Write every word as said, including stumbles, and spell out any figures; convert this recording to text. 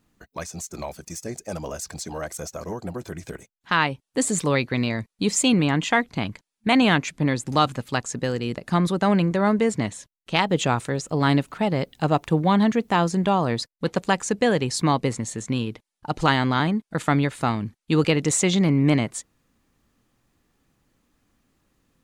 Licensed in all fifty states. N M L S Consumer Access dot org, number thirty thirty. Hi, this is Lori Grenier. You've seen me on Shark Tank. Many entrepreneurs love the flexibility that comes with owning their own business. Kabbage offers a line of credit of up to one hundred thousand dollars with the flexibility small businesses need. Apply online or from your phone. You will get a decision in minutes.